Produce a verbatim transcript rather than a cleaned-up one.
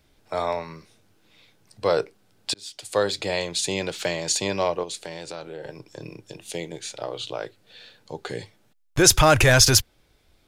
Um, but just the first game, seeing the fans, seeing all those fans out there in, in, in Phoenix, I was like, okay. This podcast is